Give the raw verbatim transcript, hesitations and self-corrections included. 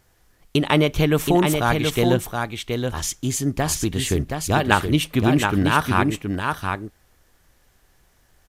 In einer Telefonfragestelle, was ist denn das, bitteschön? Ja, nach nicht gewünschtem Nachhaken.